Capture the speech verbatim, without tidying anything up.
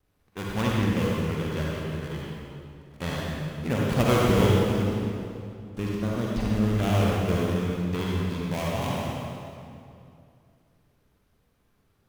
the twenty-three million for the debt and, you know, cover building, they spent like ten million dollars building, they didn't bought off.